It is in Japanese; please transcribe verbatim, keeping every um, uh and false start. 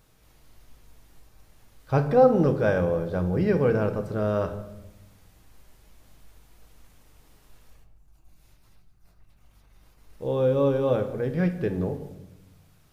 かかんのかよ。じゃあもういいよ、これで腹立つな。おいおいおい、これエビ入ってんの？